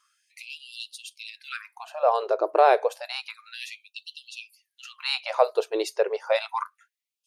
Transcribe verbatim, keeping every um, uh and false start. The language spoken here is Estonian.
tulevikus üle anda ka praeguste riigigümnaasiumide pidamisel, usub riigi haldusminister Mihhail Korb.